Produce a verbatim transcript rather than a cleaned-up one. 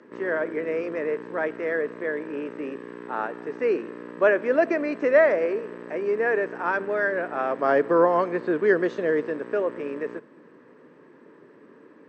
Your, your name, and it's right there. It's very easy uh, to see. But if you look at me today, and you notice I'm wearing uh, my barong. This is, we are missionaries in the Philippines. This is